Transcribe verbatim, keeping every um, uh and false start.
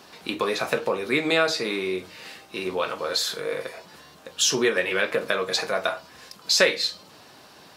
Y podéis hacer polirritmias y, y bueno, pues eh, subir de nivel, que es de lo que se trata. seis.